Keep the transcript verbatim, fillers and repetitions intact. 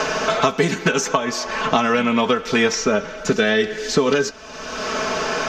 have been in this house and are in another place uh, today. So it is